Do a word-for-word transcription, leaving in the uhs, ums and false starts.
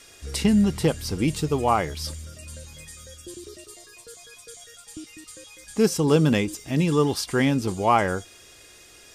Tin the tips of each of the wires. This eliminates any little strands of wire